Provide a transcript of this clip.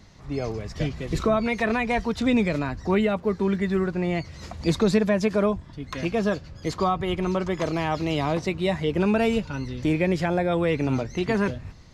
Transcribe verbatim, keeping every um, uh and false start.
दिया हुआ है इसका। ठीक है, इसको आपने करना क्या है, कुछ भी नहीं करना, कोई आपको टूल की ज़रूरत नहीं है, इसको सिर्फ ऐसे करो। ठीक है, ठीक है सर। इसको आप एक नंबर पे करना है, आपने यहाँ से किया, एक नंबर है ये। हाँ जी, तीर का निशान लगा हुआ है, एक नंबर। ठीक है सर।